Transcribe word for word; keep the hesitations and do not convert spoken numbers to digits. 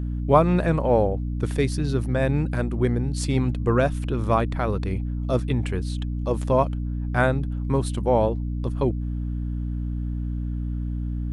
One and all, the faces of men and women seemed bereft of vitality, of interest, of thought, and, most of all, of hope.